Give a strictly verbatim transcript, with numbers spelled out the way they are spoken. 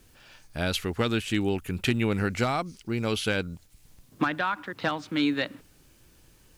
As for whether she will continue in her job, Reno said, "My doctor tells me that